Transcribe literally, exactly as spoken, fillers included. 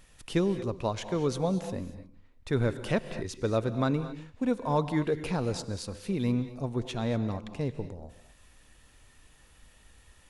Killed Laploshka was one thing. To have kept his beloved money would have argued a callousness of feeling of which I am not capable.